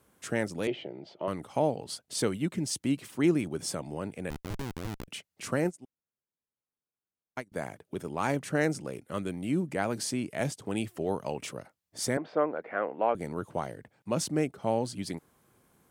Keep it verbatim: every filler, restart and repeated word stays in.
translations on calls, so you can speak freely with someone in a language. Translate like that with Live Translate on the new Galaxy S twenty-four Ultra. Samsung account login required. Must make calls using